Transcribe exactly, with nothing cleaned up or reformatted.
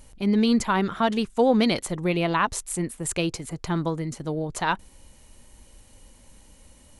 In the meantime, hardly four minutes had really elapsed since the skaters had tumbled into the water.